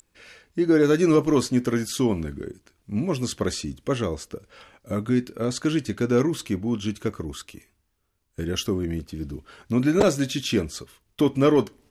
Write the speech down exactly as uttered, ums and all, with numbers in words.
И, говорят, один вопрос нетрадиционный, говорит. Можно спросить, пожалуйста. А, говорит, а скажите, когда русские будут жить как русские? Я говорю, а что вы имеете в виду? Ну, для нас, для чеченцев, тот народ,